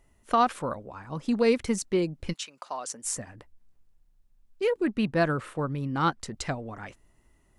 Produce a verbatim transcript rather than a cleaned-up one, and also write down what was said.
thought for a while. He waved his big, pinching claws and said, "It would be better for me not to tell what I